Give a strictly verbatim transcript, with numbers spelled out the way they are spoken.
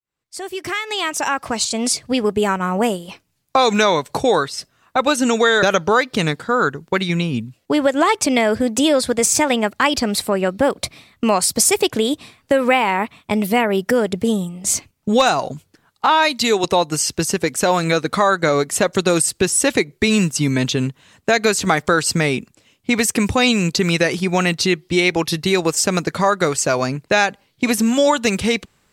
So if you kindly answer our questions, we will be on our way. Oh, no, of course. I wasn't aware that a break-in occurred. What do you need? We would like to know who deals with the selling of items for your boat. More specifically, the rare and very good beans. Well, I deal with all the specific selling of the cargo except for those specific beans you mentioned. That goes to my first mate. He was complaining to me that he wanted to be able to deal with some of the cargo selling, that he was more than capable